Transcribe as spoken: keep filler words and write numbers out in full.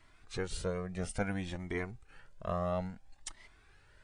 just uh, just a revision there. Um,